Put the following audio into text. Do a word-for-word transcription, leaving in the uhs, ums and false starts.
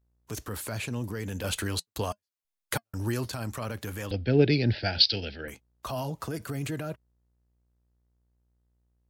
with professional-grade industrial supplies, real-time product availability, and fast delivery. Call click Grainger dot com.